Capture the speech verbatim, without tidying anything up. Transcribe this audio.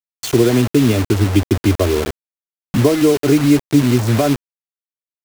assolutamente niente sul B T P valore. Voglio ridirti gli svantaggi